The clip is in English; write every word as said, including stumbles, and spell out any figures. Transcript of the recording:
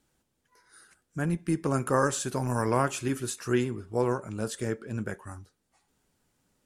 Many people and cars sit under a large leafless tree with water and landscape in the background.